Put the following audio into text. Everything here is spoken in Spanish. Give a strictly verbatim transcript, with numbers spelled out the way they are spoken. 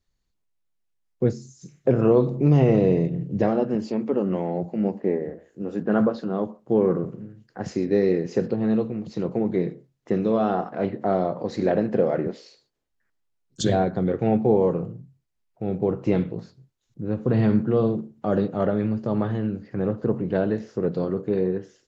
Pues el rock me llama la atención, pero no como que no soy tan apasionado por así de cierto género, como, sino como que tiendo a, a, a oscilar entre varios y Sí, a cambiar como por, como por tiempos. Entonces, por ejemplo, ahora, ahora mismo he estado más en géneros tropicales, sobre todo lo que es